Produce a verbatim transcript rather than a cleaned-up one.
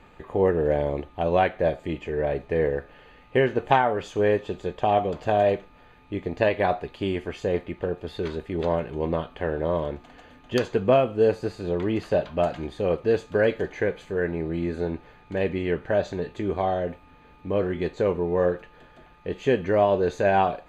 cord around. I like that feature right there. Here's the power switch. It's a toggle type. You can take out the key for safety purposes if you want. It will not turn on. Just above this, this is a reset button. So if this breaker trips for any reason, maybe you're pressing it too hard, motor gets overworked, it should draw this out.